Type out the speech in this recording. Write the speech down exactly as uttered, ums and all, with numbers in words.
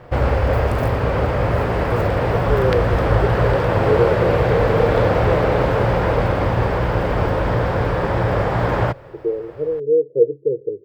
지금 하는 게 저급증